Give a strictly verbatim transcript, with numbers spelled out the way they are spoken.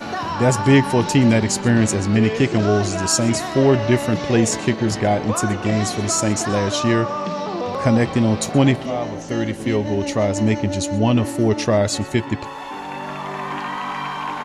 That's big for a team that experienced as many kicking woes as the Saints. Four different place kickers got into the games for the Saints last year, connecting on twenty-five of thirty field goal tries, making just one of four tries from fifty.